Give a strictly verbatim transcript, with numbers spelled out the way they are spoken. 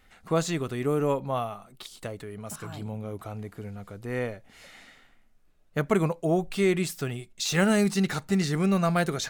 詳しいこといろいろまあ聞きたいといいますか、はい、疑問が浮かんでくる中で、やっぱりこの OK リストに知らないうちに勝手に自分の名前とか写